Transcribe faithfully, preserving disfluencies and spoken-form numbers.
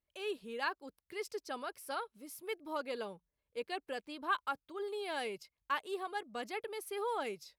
एहि हीराक उत्कृष्ट चमकसँ विस्मित भऽ गेलहुँ। एकर प्रतिभा अतुलनीय अछि आ ई हमर बजटमे सेहो अछि।